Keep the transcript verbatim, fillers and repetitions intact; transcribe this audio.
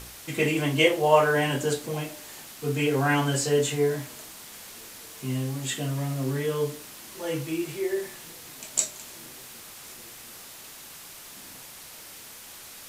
you could even get water in at this point would be around this edge here. And we're just going to run a real light bead here.